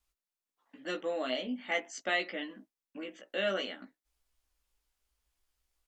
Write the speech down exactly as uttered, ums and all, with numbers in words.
the boy had spoken with earlier.